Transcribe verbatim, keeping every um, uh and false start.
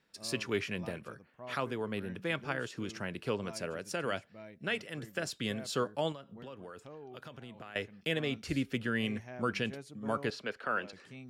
situation in Denver, how they were made into vampires, who was trying to kill them, et cetera, et cetera. Knight and Thespian, Sir Allnut Bloodworth, accompanied by anime titty figurine merchant Marcus Smith Kearns,